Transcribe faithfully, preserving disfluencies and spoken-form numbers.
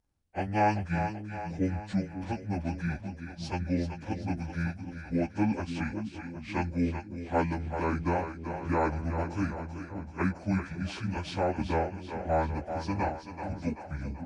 ꯑꯉꯥꯡꯒꯤ ꯈꯣꯡꯆꯨꯞ ꯊꯛꯅꯕꯒꯤ ꯁꯪꯒꯣꯝ ꯊꯛꯅꯕꯒꯤ ꯕꯣꯇꯜ ꯑꯁꯤ ꯁꯪꯒꯣꯝ ꯍꯥꯜꯂꯝꯗꯥꯏꯗ ꯌꯥꯔꯤꯕꯃꯈꯩ ꯑꯩꯈꯣꯏꯒꯤ ꯏꯁꯤꯡ ꯑꯁꯥꯕꯗ ꯍꯥꯟꯅ ꯐꯖꯅ ꯐꯨꯠꯇꯣꯛꯄꯤꯌꯨ꯫